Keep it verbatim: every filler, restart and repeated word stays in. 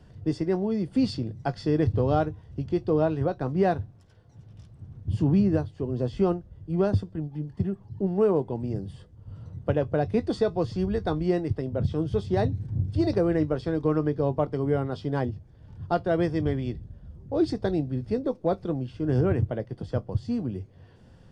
les sería muy difícil acceder a este hogar y que este hogar les va a cambiar su vida, su organización y va a permitir un nuevo comienzo. Para, para que esto sea posible también esta inversión social, tiene que haber una inversión económica por parte del gobierno nacional a través de MEVIR. Hoy se están invirtiendo cuatro millones de dólares para que esto sea posible.